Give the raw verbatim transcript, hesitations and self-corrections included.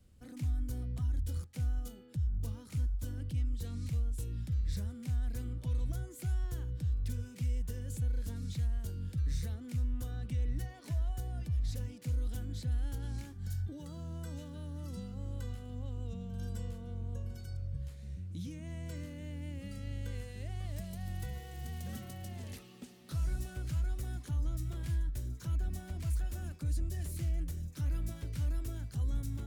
Арманы артықтау, бақытты кем жанбыз, жанарың ұрланса, төгеді сырғанша, жаныма келе ғой, жай тұрғанша. Қарама, қарама, қалама, қадама басқаға көзіңді сен, қарама, қарама, қалама.